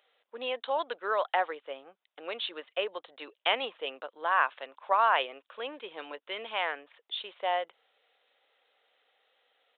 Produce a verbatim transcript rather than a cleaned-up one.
When he had told the girl everything, and when she was able to do anything but laugh and cry and cling to him with thin hands, she said,